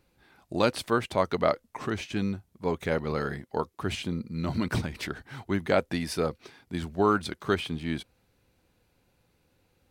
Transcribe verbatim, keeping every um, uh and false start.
Let's first talk about Christian vocabulary or Christian nomenclature. We've got these uh, these words that Christians use.